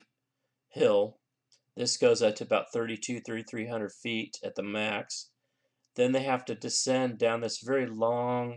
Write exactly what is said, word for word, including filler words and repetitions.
hill. This goes up to about thirty-two, thirty-three hundred feet at the max. Then they have to descend down this very long